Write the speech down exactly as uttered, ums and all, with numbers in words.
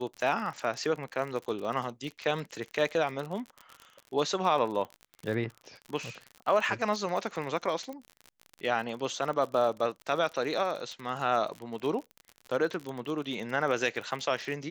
وبتاع، فسيبك من الكلام ده كله، انا هديك كام تريكايه كده اعملهم واسيبها على الله. يا ريت. بص اوكي اول حاجه نظم وقتك في المذاكره اصلا. يعني بص انا ب- ب- بتابع طريقه اسمها بومودورو. طريقه البومودورو دي ان انا بذاكر خمسة وعشرين دقيقه